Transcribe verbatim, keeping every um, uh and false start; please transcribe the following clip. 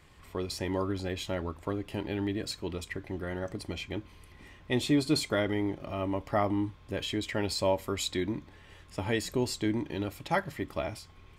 for the same organization I work for, the Kent Intermediate School District in Grand Rapids, Michigan. And she was describing um, a problem that she was trying to solve for a student. It's a high school student in a photography class.